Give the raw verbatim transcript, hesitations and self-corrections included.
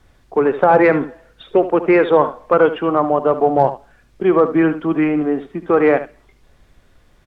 kolesarjem. S to potezo pa računamo, da bomo privabili tudi investitorje,